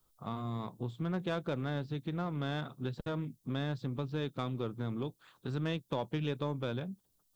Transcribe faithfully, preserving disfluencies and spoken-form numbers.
आ, उसमें ना क्या करना है, जैसे कि ना मैं जैसे हम मैं सिंपल से एक काम करते हैं हम लोग। जैसे मैं एक टॉपिक लेता हूँ पहले,